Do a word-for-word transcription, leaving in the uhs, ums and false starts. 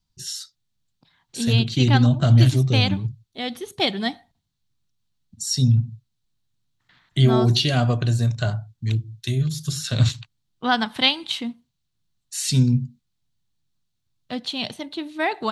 isso. E Sendo ele que fica ele não tá num me desespero. ajudando. É o desespero, né? Sim, eu Nossa. odiava apresentar. Meu Deus do céu. Lá na frente, Sim, eu tinha, eu sempre tive vergonha.